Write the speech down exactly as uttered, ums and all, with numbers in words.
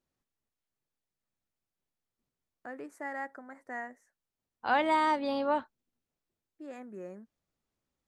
Hola Sara, ¿cómo estás? Hola, bien, ¿y vos? Bien, bien.